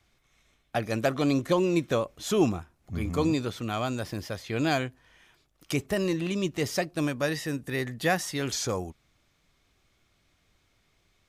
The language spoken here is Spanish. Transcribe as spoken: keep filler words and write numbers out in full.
al cantar con Incógnito suma, porque uh-huh. Incógnito es una banda sensacional que está en el límite exacto, me parece, entre el jazz y el soul.